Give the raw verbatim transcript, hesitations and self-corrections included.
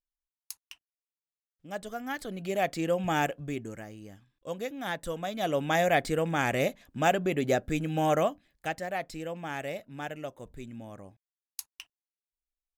Ng'ato ka ng'ato nigi ratiro mar bedo raia. Onge ng'ato ma inyalo mayo ratiro mare mar bedo japiny moro kata ratiro mare mar loko piny moro.